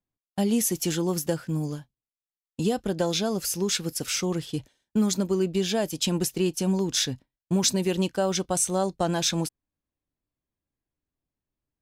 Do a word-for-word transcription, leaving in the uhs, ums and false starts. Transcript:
Алиса тяжело вздохнула. Я продолжала вслушиваться в шорохи. Нужно было бежать, и чем быстрее, тем лучше. Муж наверняка уже послал по нашему